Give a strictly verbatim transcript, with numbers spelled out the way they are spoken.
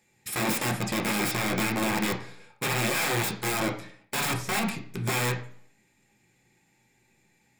fantastic guys uh, been over the, over the years. Um, and I think that